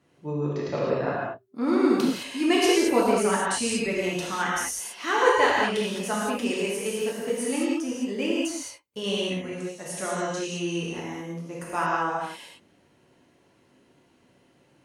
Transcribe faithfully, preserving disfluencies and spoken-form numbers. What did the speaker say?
we'll be able to tell by that. Mm. You mentioned before there's like two billion types. How would that link in? Because I'm thinking if, if it's linked, linked in with astrology and the Kabbalah,